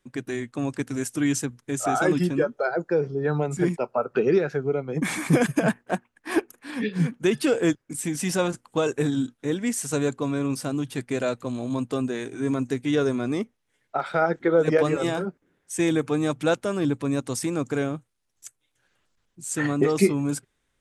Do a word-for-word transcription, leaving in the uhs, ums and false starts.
que te, como que te destruye ese, ese- esa Ay, sí, lucha, te ¿no? atascas, le llaman Sí. septaparteria seguramente. De hecho, eh, sí, sí sabes cuál, el Elvis se sabía comer un sándwich que era como un montón de, de mantequilla de maní. Ajá, que era Le diario, ponía, ¿no? sí, le ponía plátano y le ponía tocino, creo. Se Es mandó su que mezcla.